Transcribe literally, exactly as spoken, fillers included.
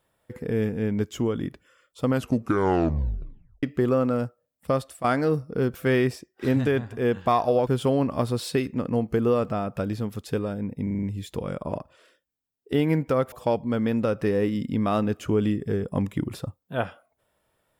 øh, naturligt. Så man skulle gøre billederne først fanget øh, face, intet øh, bare over person, og så set no- nogle billeder, der, der ligesom fortæller en, en historie. Og ingen dog krop, medmindre det er i, i meget naturlige øh, omgivelser. Ja.